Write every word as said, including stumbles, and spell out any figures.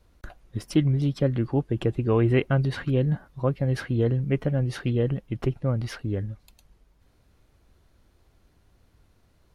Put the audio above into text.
Le style musical du groupe est catégorisé industriel, rock industriel, metal industriel et techno industriel.